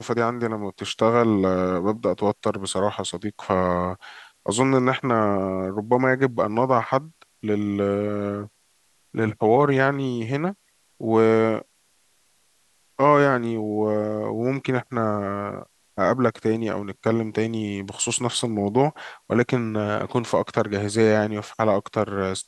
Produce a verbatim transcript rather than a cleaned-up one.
فدي عندي لما بتشتغل آه، ببدأ أتوتر بصراحة يا صديق. فأظن إن إحنا ربما يجب أن نضع حد لل... للحوار يعني هنا. و آه يعني و... وممكن إحنا أقابلك تاني أو نتكلم تاني بخصوص نفس الموضوع، ولكن آه، أكون في أكتر جاهزية يعني، وفي حالة أكتر